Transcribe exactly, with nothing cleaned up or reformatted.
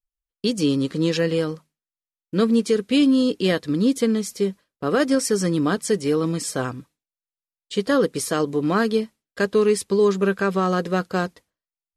И денег не жалел. Но в нетерпении и от мнительности повадился заниматься делом и сам. Читал и писал бумаги, которые сплошь браковал адвокат,